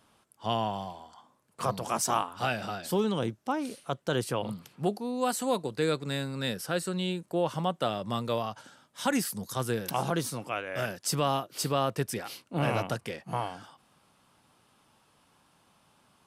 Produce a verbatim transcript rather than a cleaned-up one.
はあかとかさ、うんはいはい、そういうのがいっぱいあったでしょ、うん、僕は小学校低学年ね最初にこうハマった漫画はハリスの風あハリスの風、えー、千葉千葉哲也、うん、だったっけ、うん